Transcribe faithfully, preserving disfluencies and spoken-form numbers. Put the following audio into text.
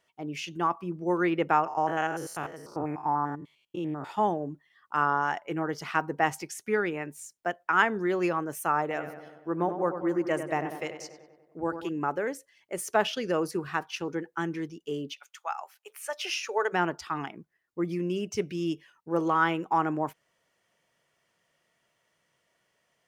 and you should not be worried about all that other stuff that's going on in your home uh, in order to have the best experience. But I'm really on the side of remote work really does benefit working mothers, especially those who have children under the age of twelve. It's such a short amount of time where you need to be relying on a more